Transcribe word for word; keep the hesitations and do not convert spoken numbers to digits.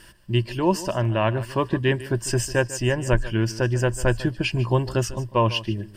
Die Klosteranlage folgte dem für Zisterzienserklöster dieser Zeit typischen Grundriss und Baustil.